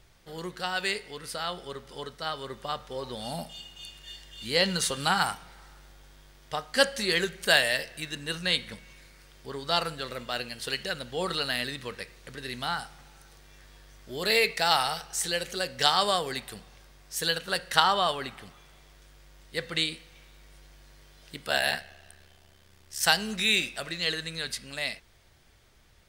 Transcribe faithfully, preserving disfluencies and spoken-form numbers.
ஒரு காவே ஒரு சா ஒரு ஒரு தா ஒரு பா போதும். ஏன்னு சொன்னால் பக்கத்து எழுத்தை இது நிர்ணயிக்கும். ஒரு உதாரணம் சொல்கிறேன் பாருங்கன்னு சொல்லிட்டு அந்த போர்டில் நான் எழுதி போட்டேன். எப்படி தெரியுமா? ஒரே கா சில இடத்துல காவா ஒலிக்கும், சில இடத்துல காவா ஒலிக்கும். எப்படி? இப்போ சங்கு அப்படின்னு எழுதுனீங்கன்னு வச்சுக்கோங்களேன்,